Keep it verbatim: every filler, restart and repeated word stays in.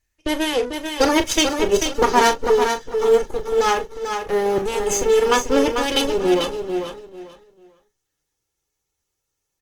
Bana hep şey geliyor, baharat, baharat, ağır kokular e, diye düşünüyorum. Aslında hep öyle geliyor.